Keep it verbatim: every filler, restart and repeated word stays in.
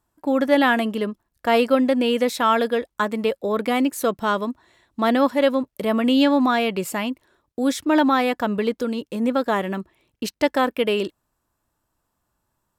കൂടുതലാണെങ്കിലും കൈകൊണ്ട് നെയ്ത ഷാളുകൾ അതിന്റെ ഓർഗാനിക് സ്വഭാവം, മനോഹരവും രമണീയവുമായ ഡിസൈൻ, ഊഷ്മളമായ കമ്പിളിത്തുണി എന്നിവ കാരണം ഇഷ്ടക്കാർക്കിടയിൽ